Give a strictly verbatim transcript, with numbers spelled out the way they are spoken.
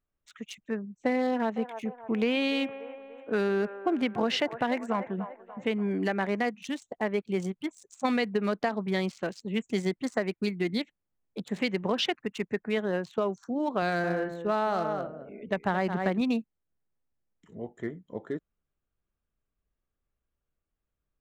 Ce que tu peux faire avec du poulet, heu, comme des brochettes par exemple. Tu fais une la marinade juste avec les épices, sans mettre de motard ou bien une sauce, juste les épices avec l'huile d'olive et tu fais des brochettes que tu peux cuire, heu, soit au four, heu, soit, heu, d'appareil de panini. OK, OK.